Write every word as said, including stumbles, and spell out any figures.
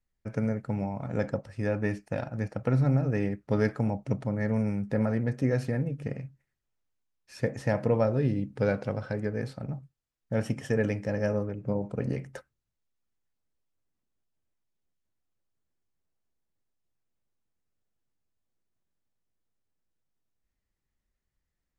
tener como la capacidad de esta, de esta persona de poder como proponer un tema de investigación y que se, sea aprobado y pueda trabajar yo de eso, ¿no? Ahora sí que ser el encargado del nuevo proyecto.